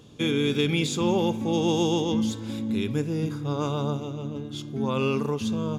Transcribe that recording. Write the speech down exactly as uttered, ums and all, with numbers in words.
De mis ojos que me dejas cual rosa.